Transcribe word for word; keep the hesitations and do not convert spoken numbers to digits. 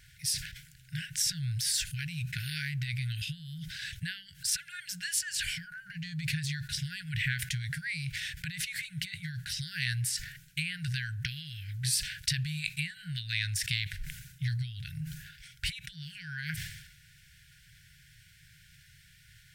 He's not some sweaty guy digging a hole. Now, sometimes this is harder to do because your client would have to agree, but if you can get your clients and their dogs to be in the landscape, you're golden. People are,